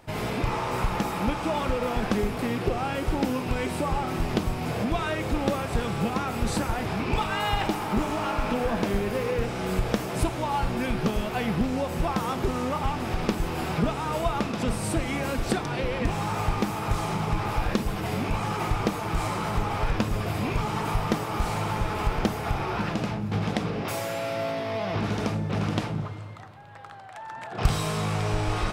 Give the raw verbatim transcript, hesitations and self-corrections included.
เมื่อก่อนเราคิดที่ใครพูดไม่ฟังไม่กลัวจะฟังใช่ไหมระวังตัวให้ดีสักวันหนึ่งเธอไอหัวความพลังระวังจะเสียใจ